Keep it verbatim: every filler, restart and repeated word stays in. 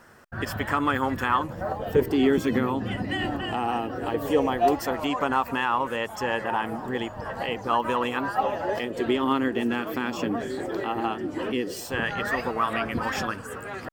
It's become my hometown fifty years ago. Uh, I feel my roots are deep enough now that uh, that I'm really a Bellevillean, and to be honored in that fashion, uh, it's uh, it's overwhelming emotionally.